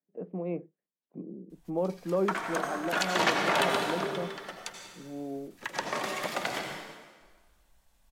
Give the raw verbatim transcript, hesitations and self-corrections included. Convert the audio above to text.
اسمه ايه، سمارت لايت ونعلقها ونربطها بلسه و...